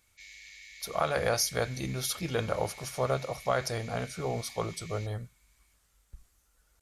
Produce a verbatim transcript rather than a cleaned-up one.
Zuallererst werden die Industrieländer aufgefordert, auch weiterhin eine Führungsrolle zu übernehmen.